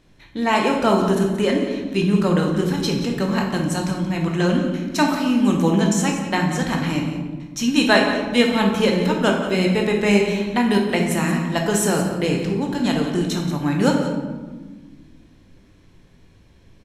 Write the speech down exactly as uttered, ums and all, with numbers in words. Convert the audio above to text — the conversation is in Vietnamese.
Là yêu cầu từ thực tiễn vì nhu cầu đầu tư phát triển kết cấu hạ tầng giao thông ngày một lớn, trong khi nguồn vốn ngân sách đang rất hạn hẹp. Chính vì vậy, việc hoàn thiện pháp luật về pê pê pê đang được đánh giá là cơ sở để thu hút các nhà đầu tư trong và ngoài nước.